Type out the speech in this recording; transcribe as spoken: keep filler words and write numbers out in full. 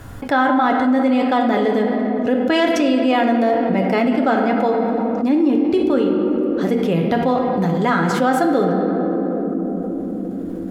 Car മാറ്റുന്നതിനേക്കാൾ നല്ലത് repair ചെയ്യുകയാണെന്ന് mechanic പറഞ്ഞപ്പോൾ ഞാൻ ഞെട്ടിപ്പോയി. അത് കേട്ടപ്പോൾ നല്ല ആശ്വാസം തോന്നി.